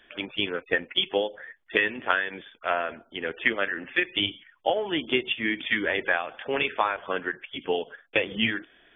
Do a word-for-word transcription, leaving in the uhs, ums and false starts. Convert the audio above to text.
team of ten people, ten times, um, you know, two hundred fifty only gets you to about twenty-five hundred people that you're